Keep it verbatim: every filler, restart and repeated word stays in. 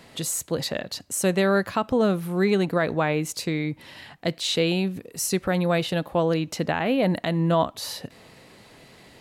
just split it. So there are a couple of really great ways to achieve superannuation equality today and, and not